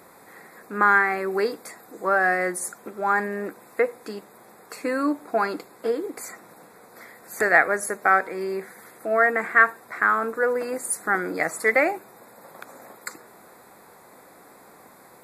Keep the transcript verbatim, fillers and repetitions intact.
My weight was one fifty-two point eight, so that was about a four and a half pound release from yesterday.